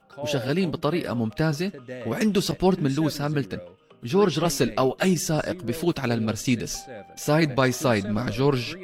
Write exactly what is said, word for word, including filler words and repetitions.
وشغالين بطريقة ممتازة، وعنده سبورت من لويس هاملتون. جورج راسل أو أي سائق بفوت على المرسيدس سايد باي سايد مع جورج